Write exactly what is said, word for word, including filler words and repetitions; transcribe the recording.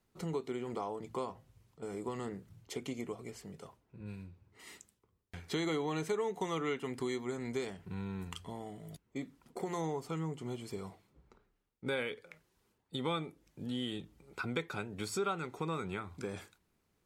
같은 것들이 좀 나오니까 네, 이거는 제끼기로 하겠습니다. 음. 저희가 이번에 새로운 코너를 좀 도입을 했는데 음. 어, 이 코너 설명 좀 해주세요. 네, 이번 이 담백한 뉴스라는 코너는요. 네.